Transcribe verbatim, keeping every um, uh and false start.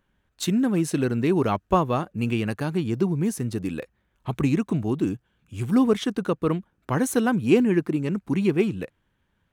சின்ன வயசுல இருந்தே ஒரு அப்பாவா நீங்க எனக்காக எதுவுமே செஞ்சதில்ல, அப்படி இருக்கும்போது இவ்ளோ வருஷத்துக்கு அப்பறம் பழசெல்லாம் ஏன் இழுக்கறீங்கன்னு புரியவே இல்ல.